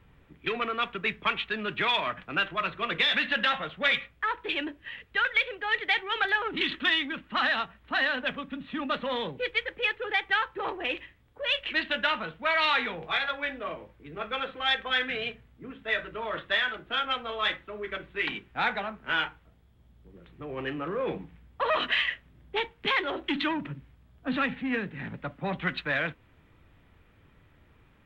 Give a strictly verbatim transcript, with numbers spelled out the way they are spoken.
Human enough to be punched in the jaw, and that's what it's going to get. Mister Duffus, wait! After him. Don't let him go into that room alone. He's playing with fire. Fire that will consume us all. He's disappeared through that dark doorway. Quick! Mister Duffus, where are you? By the window. He's not going to slide by me. You stay at the door, Stan, and turn on the light so we can see. I've got him. Ah. Well, there's no one in the room. Oh, that panel. It's open. As I feared. Yeah, but the portrait's there.